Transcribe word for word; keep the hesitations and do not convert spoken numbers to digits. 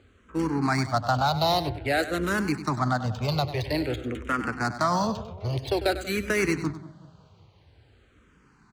Toroahim-pahatanana ny viazana ny fitaovana lehibe nampiasain'ireo mpitrandraka tao, mitsoka tsy hita ireto